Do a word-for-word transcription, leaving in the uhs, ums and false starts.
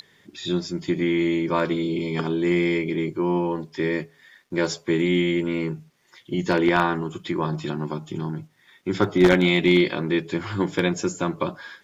si sono sentiti i vari Allegri, Conte, Gasperini, Italiano, tutti quanti l'hanno fatti i nomi. Infatti i Ranieri hanno detto in una conferenza stampa